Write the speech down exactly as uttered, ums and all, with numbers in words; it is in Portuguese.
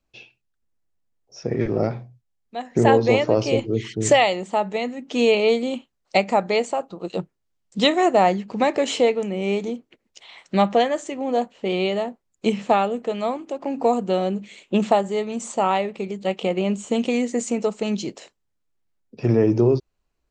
Sei lá, Mas sabendo filosofar que, sobre isso. sério, sabendo que ele é cabeça dura. De verdade, como é que eu chego nele numa plena segunda-feira e falo que eu não tô concordando em fazer o ensaio que ele tá querendo sem que ele se sinta ofendido? Ele é idoso?